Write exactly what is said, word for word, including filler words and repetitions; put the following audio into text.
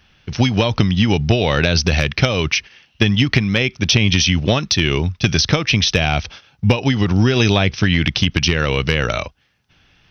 If we welcome you aboard as the head coach, then you can make the changes you want to to this coaching staff, but we would really like for you to keep Ejiro Evero.